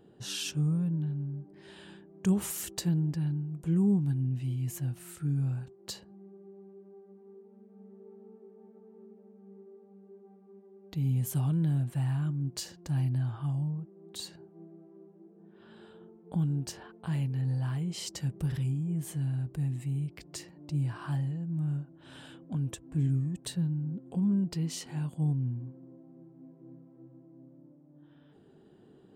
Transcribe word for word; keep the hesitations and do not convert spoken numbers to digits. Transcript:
schönen, duftenden Blumenwiese führt. Die Sonne wärmt deine Haut und eine leichte Brise bewegt die Halme und Blüten um dich herum.